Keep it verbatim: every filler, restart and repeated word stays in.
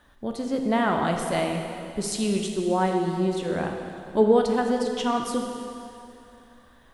"What is it now, I say," pursued the wily usurer, "or what has it a chance of